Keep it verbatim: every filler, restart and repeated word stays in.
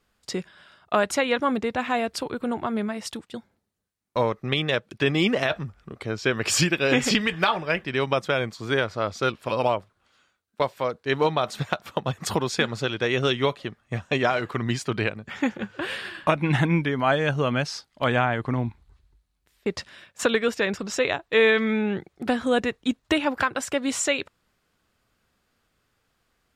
til. Og til at hjælpe mig med det, der har jeg to økonomer med mig i studiet. Og den ene af, den ene af dem, nu kan jeg se, om jeg kan sige, det, sige mit navn rigtigt, det er åbenbart svært at introducere sig selv. For, hvorfor, det er åbenbart svært for mig at introducere mig selv i dag. Jeg hedder Joachim, jeg, jeg er økonomistuderende. Og den anden, det er mig, jeg hedder Mads, og jeg er økonom. Fedt. Så lykkedes det at introducere. Øhm, hvad hedder det? I det her program, der skal vi se